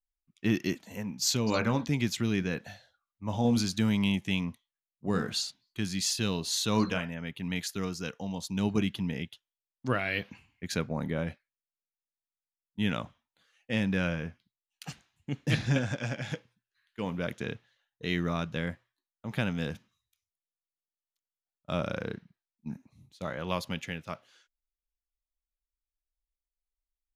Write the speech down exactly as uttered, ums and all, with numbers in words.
It, it and so I don't think it's really that Mahomes is doing anything worse, because he's still so dynamic and makes throws that almost nobody can make. Right. Except one guy. You know. And uh going back to A-Rod there. I'm kind of a uh sorry, I lost my train of thought.